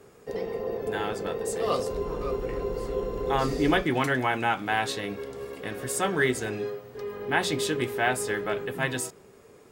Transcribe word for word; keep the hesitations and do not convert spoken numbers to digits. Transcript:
No, it's about the same. Um, you might be wondering why I'm not mashing, and for some reason, mashing should be faster, but if I just